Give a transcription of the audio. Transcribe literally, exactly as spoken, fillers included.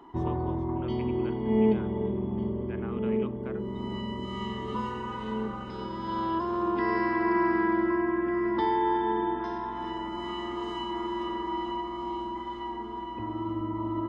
Ojos, una película argentina ganadora del Oscar.